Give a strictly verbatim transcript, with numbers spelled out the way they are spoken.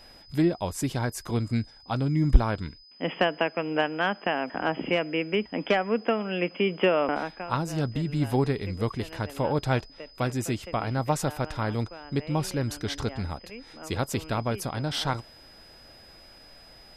will aus Sicherheitsgründen anonym bleiben. Asia Bibi wurde in Wirklichkeit verurteilt, weil sie sich bei einer Wasserverteilung mit Moslems gestritten hat. Sie hat sich dabei zu einer Schar